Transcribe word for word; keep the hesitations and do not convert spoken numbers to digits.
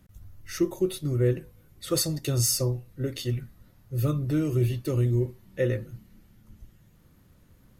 Choucroute Nouvelle, soixante-quinze, cent Le Quil, vingt-deux rue Victor Hugo, Hellemmes